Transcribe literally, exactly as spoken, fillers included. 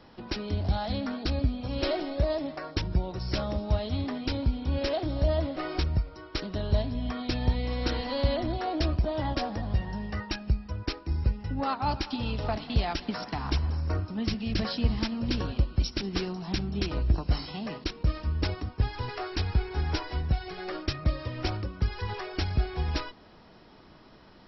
وعدكي فرحية فيسكا مزقي بشير هنولي استوديو هنولي كوبنهاجن.